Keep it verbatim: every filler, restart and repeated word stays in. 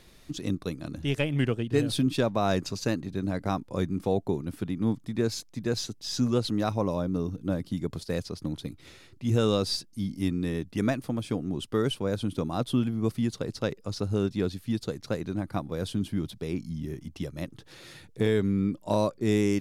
ændringerne. Det er ren mytteri, det Den her. synes jeg var interessant i den her kamp og i den foregående, fordi nu de der, de der sider, som jeg holder øje med, når jeg kigger på stats og sådan nogle ting, de havde os i en uh, diamantformation mod Spurs, hvor jeg synes, det var meget tydeligt, at vi var fire tre tre, og så havde de også i fire tre tre i den her kamp, hvor jeg synes, vi var tilbage i, uh, i diamant. Øhm, og uh,